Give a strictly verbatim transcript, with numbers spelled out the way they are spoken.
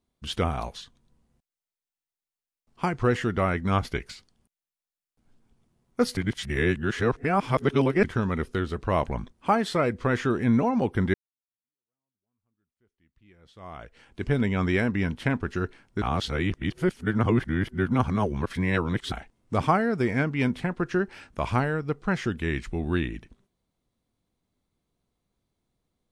Styles. High-pressure diagnostics. Let's determine if there's a problem. High side pressure in normal conditions, one hundred fifty P S I, depending on the ambient temperature. The higher the ambient temperature, the higher the pressure gauge will read.